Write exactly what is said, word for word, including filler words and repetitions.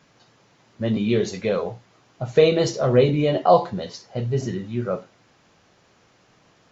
Many years ago, a famous Arabian alchemist had visited Europe.